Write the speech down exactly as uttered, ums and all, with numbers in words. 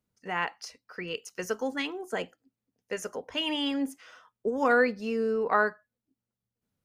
that creates physical things like physical paintings, or you are